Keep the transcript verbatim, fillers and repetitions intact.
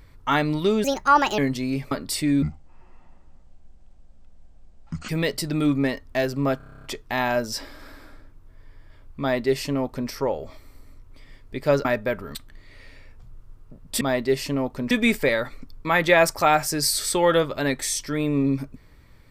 I'm losing all my energy. I want to commit to the movement as much as my additional control because my bedroom. To my additional control. To be fair, my jazz class is sort of an extreme